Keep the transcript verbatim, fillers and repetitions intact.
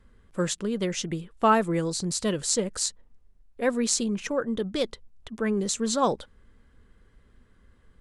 Firstly, there should be five reels instead of six. Every scene shortened a bit to bring this result.